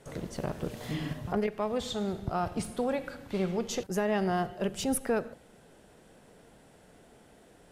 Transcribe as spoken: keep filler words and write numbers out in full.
литературе. Андрей Павлышин – историк, переводчик. Заряна Рыбчинская